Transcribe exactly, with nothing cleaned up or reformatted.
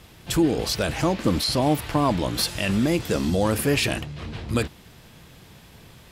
Tools that help them solve problems and make them more efficient.